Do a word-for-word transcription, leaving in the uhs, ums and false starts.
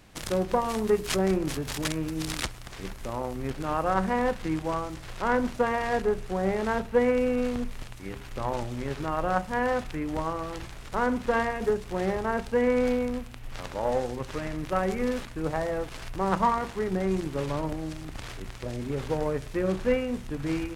So Bond exclaims between, this song is not a happy one, I'm saddest when I sing. This song is not a happy one, I'm saddest when I sing. Of all the friends I used to have, my harp remains alone. Its plaintive voice still seems to be